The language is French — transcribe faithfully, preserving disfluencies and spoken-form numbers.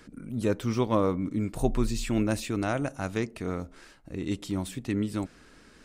Il y a toujours euh, une proposition nationale avec, euh, et, et qui ensuite est mise en...